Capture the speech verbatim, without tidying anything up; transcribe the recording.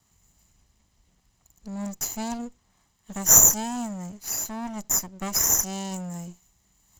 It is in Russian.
мультфильм рассеянный с улицы бассейной